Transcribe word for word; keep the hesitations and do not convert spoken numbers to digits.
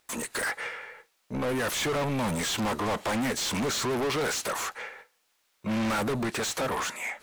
Но я все равно не смогла понять смысл его жестов. Надо быть осторожнее.